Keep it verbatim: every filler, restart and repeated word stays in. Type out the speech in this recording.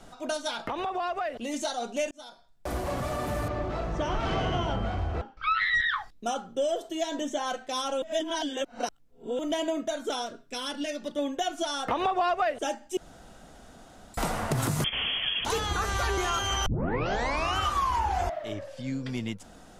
పుట్టా sir. అమ్మ బాబాయ్ please sir వదిలేరు sir. మా దోస్తు అండి సార్ కారు ఉండని ఉంటారు సార్, కారు లేకపోతే ఉంటారు సార్. అమ్మ బాబాయ్ సచ్చి A few minutes